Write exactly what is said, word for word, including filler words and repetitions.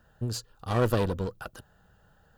are available at the